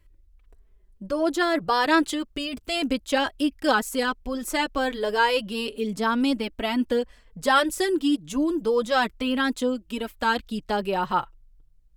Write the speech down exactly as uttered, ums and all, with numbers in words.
दो ज्हार बारां च पीड़तें बिच्चा इक आसेआ पुलसै पर लगाए गे इल्जामें दे परैंत्त जानसन गी जून दो ज्हार तेरां च गिरफ्तार कीता गेआ हा।